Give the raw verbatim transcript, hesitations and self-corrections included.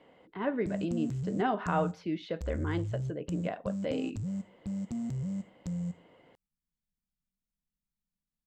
everybody needs to know how to shift their mindset so they can get what they